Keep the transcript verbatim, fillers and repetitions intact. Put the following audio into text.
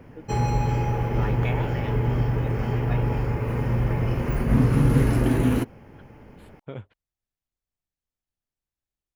loài cá nè.